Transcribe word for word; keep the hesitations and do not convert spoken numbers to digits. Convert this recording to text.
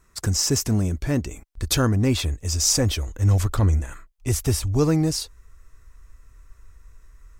is consistently impending, determination is essential in overcoming them. It's this willingness